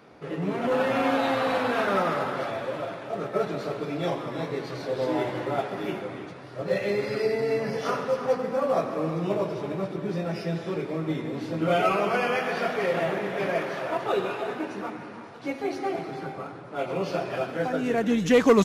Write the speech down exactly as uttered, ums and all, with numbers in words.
Vabbè, però c'è un sacco di gnocchi, non è che c'è solo... E altro pochi, tra l'altro, una volta sono rimasto chiuso in ascensore con lì, non sembra... Non lo voglio neanche sapere, non mi interessa. Ma poi, ragazzi, ma che festa è questa qua? Ah, non lo sai, è la festa... di Radio D J con lo